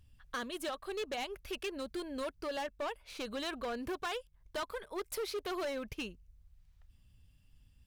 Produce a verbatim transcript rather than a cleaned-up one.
আমি যখনই ব্যাঙ্ক থেকে নতুন নোট তোলার পর সেগুলোর গন্ধ পাই, তখন উচ্ছ্বসিত হয়ে উঠি।